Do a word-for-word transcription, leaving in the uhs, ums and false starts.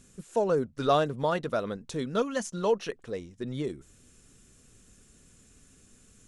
followed the line of my development too, no less logically than you.